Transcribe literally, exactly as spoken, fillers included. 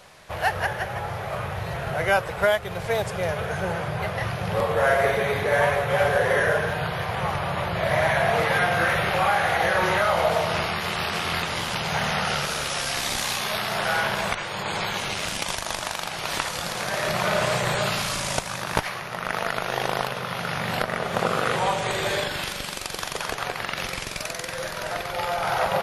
I got the crack in the fence camera. Little crack in these guys together here. And we got green flag. Here we go.